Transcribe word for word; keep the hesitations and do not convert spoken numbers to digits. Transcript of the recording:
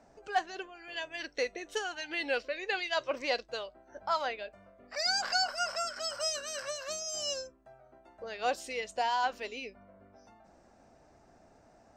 Un placer volver a verte. Te he echado de menos. ¡Feliz Navidad, por cierto! ¡Oh, my God! ¡Oh, my God! Sí, está feliz.